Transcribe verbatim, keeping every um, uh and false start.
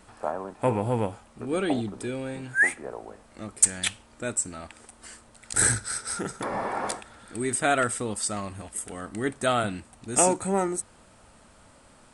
Silent. Hobo, hobo. What are you doing? Okay, that's enough. We've had our fill of Silent Hill four. We're done. This oh, is come on.